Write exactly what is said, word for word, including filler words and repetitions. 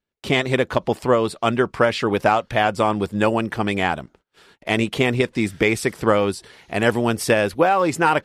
can't hit a couple throws under pressure without pads on with no one coming at him. And he can't hit these basic throws. And everyone says, well, he's not a